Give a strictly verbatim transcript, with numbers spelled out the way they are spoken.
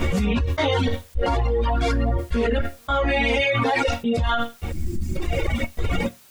फिर पावे